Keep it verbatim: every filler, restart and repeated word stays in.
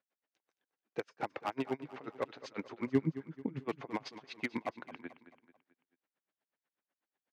Das Campanium folgt auf das Antonium und wird vom Massenrichtium abgeleitet.